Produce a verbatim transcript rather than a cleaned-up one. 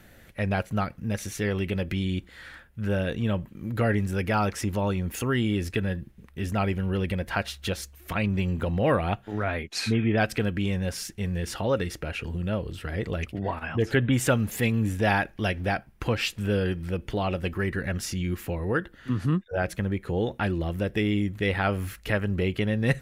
and that's not necessarily going to be the, you know, Guardians of the Galaxy Volume three is going to, is not even really going to touch just finding Gamora. Right. Maybe that's going to be in this, in this holiday special. Who knows, right? Like, wild. There could be some things that, like, that push the, the plot of the greater M C U forward. Mm-hmm. That's going to be cool. I love that they, they have Kevin Bacon in it.